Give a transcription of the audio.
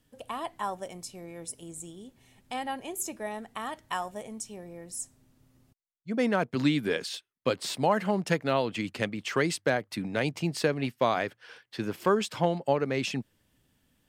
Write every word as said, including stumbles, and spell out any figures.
At Alva Interiors A Z, and on Instagram at Alva Interiors. You may not believe this, but smart home technology can be traced back to nineteen seventy-five to the first home automation